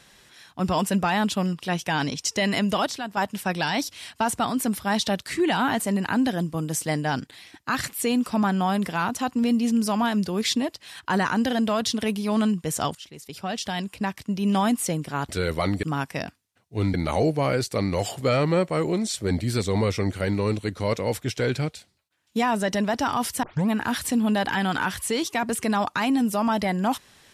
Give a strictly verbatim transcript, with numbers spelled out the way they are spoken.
Und bei uns in Bayern schon gleich gar nicht. Denn im deutschlandweiten Vergleich war es bei uns im Freistaat kühler als in den anderen Bundesländern. achtzehn Komma neun Grad hatten wir in diesem Sommer im Durchschnitt. Alle anderen deutschen Regionen, bis auf Schleswig-Holstein, knackten die neunzehn Grad Marke. Und genau war es dann noch wärmer bei uns, wenn dieser Sommer schon keinen neuen Rekord aufgestellt hat? Ja, seit den Wetteraufzeichnungen achtzehnhunderteinundachtzig gab es genau einen Sommer, der noch